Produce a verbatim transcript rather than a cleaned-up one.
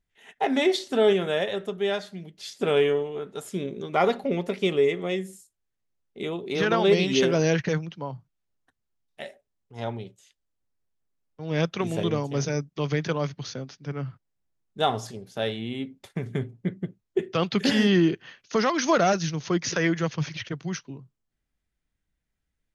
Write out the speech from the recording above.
É meio estranho, né? Eu também acho muito estranho. Assim, nada contra quem lê, mas eu, eu não Geralmente a leria. galera escreve muito mal. É, realmente. Não é todo Isso mundo, aí não, mas tinha. é noventa e nove por cento, entendeu? Não, sim, isso aí. Tanto que. Foi Jogos Vorazes, não foi que saiu de uma fanfic de Crepúsculo?